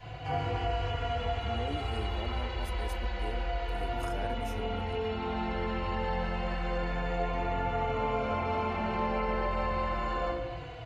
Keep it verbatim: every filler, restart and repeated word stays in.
نوعی حیوان هم هست به اسم دل که یهو خر میشه و میمیره.